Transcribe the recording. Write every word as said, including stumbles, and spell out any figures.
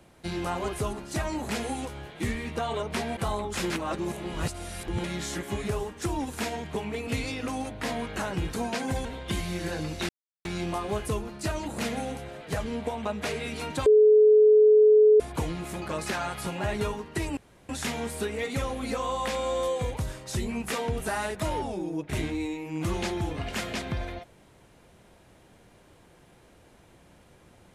骂我走江湖，遇到了不到处啊路，衣食富有祝福，功名利禄不贪图。一人一马我走江湖，阳光般背影照。功夫高下从来有定数，岁月悠悠，行走在不平路。